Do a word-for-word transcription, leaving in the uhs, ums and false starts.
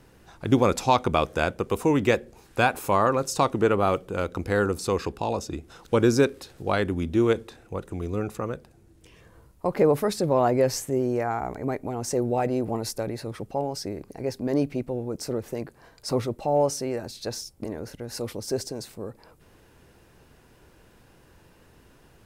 I do want to talk about that, but before we get that far, let's talk a bit about uh, comparative social policy. What is it? Why do we do it? What can we learn from it? Okay, well, first of all, I guess the, uh, you might want to say, why do you want to study social policy? I guess many people would sort of think social policy, that's just, you know, sort of social assistance for